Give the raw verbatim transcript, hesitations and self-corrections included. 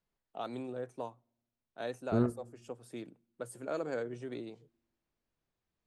آه، مين اللي هيطلع؟ قالت لا، انا اصلا مفيش تفاصيل، بس في الاغلب هيبقى بي جي بي ايه.